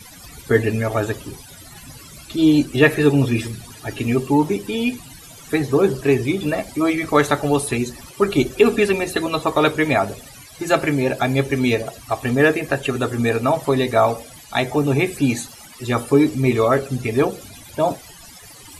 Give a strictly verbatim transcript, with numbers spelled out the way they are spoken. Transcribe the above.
perdendo minha voz aqui, que já fiz alguns vídeos aqui no YouTube e fez dois ou três vídeos, né? E hoje vim conversar com vocês, porque eu fiz a minha segunda sacola premiada. Fiz a primeira, a minha primeira, a primeira tentativa da primeira não foi legal. Aí quando eu refiz, já foi melhor, entendeu? Então,